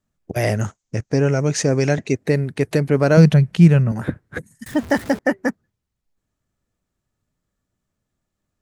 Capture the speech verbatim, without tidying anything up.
Bueno, espero la próxima pelar que estén, que estén preparados y tranquilos nomás.